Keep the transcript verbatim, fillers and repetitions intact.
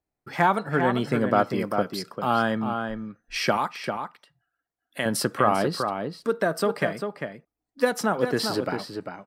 You haven't heard haven't anything, heard about, anything the about the eclipse. I'm, I'm shocked, shocked, and surprised. And surprised. But that's okay. But that's okay. That's not what, that's this, not is what this is about.